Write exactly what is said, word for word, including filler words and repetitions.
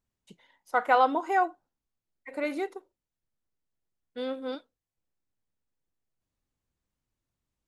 Só que ela morreu, acredita? Uhum.